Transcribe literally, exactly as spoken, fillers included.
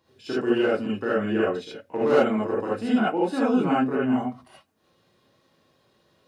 що пояснюють певне явище, обернено пропорційна по всього знань про нього.